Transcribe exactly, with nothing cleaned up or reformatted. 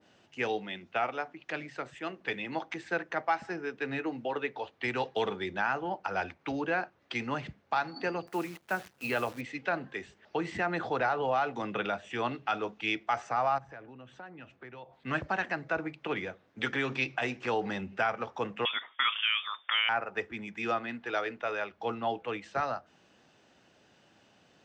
que aumentar la fiscalización, tenemos que ser capaces de tener un borde costero ordenado a la altura que no espante a los turistas y a los visitantes. Hoy se ha mejorado algo en relación a lo que pasaba hace algunos años, pero no es para cantar victoria. Yo creo que hay que aumentar los controles, definitivamente la venta de alcohol no autorizada.